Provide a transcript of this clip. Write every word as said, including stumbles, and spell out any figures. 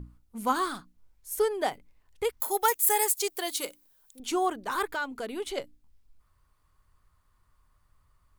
વાહ, સુંદર! તે ખૂબ જ સરસ ચિત્ર છે. જોરદાર કામ કર્યું છે.